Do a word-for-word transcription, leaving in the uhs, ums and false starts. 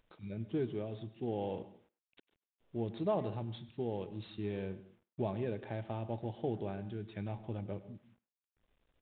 可能最主要是做，我知道的他们是做一些网页的开发，包括后端，就是前端后端比较